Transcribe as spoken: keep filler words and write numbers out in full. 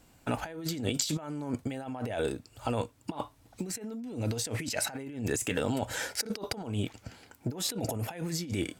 あの ファイブジー の一番の目玉であるあの、まあ、無線の部分がどうしてもフィーチャーされるんですけれども、それとともにどうしてもこの ファイブジー で